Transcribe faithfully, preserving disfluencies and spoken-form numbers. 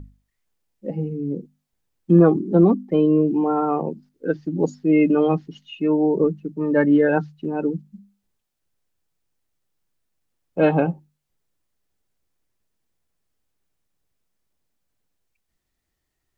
É, não, eu não tenho, mas se você não assistiu, eu te recomendaria assistir Naruto. Aham.